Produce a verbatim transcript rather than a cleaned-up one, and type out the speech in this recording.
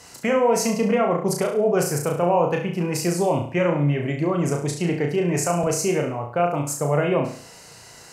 первого сентября в Иркутской области стартовал отопительный сезон. Первыми в регионе запустили котельные самого северного Катангского района.